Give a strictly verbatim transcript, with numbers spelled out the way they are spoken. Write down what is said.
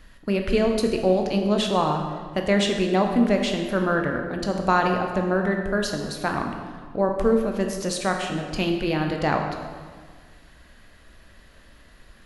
We appealed to the Old English law that there should be no conviction for murder until the body of the murdered person was found, or proof of its destruction obtained beyond a doubt.